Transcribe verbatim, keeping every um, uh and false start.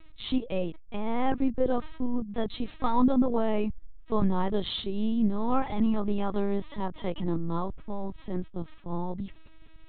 She ate every bit of food that she found on the way, for neither she nor any of the others had taken a mouthful since the fall before.